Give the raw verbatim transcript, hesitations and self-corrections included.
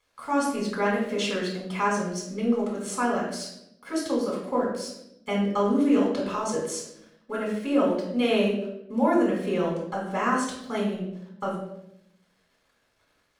Across these granite fissures and chasms mingled with silex, crystals of quartz, and alluvial deposits, when a field, nay, more than a field, a vast plain of